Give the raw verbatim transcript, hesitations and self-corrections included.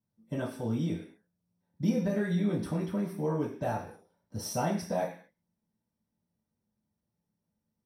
in a full year. Be a better you in twenty twenty-four with Babbel, the science-backed